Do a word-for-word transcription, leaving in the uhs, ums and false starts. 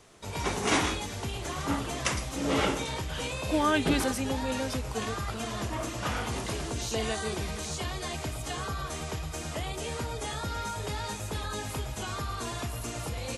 Juan, yo esa sí no me la sé colocar. La de la violencia.